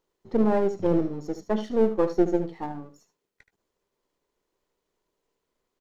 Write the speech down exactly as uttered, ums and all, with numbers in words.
victimized animals, especially horses and cows.